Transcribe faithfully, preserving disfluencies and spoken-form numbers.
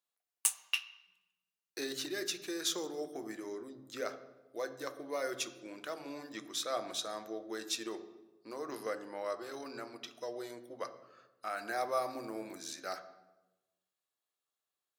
Ekiro ekikeesa olwokubiri olujja wajja kubaayo kikunta mungi ku ssaawa musanvu ogw'ekiro n'oluvannyuma wabeewo nnamutikwa w'enkuba anaabaamu n'omuzira.